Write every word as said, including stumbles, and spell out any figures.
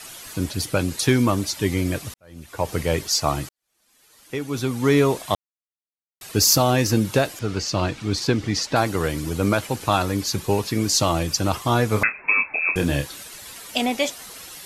than to spend two months digging at the famed Coppergate site. It was a real art. The size and depth of the site was simply staggering, with a metal piling supporting the sides and a hive of in it. In addition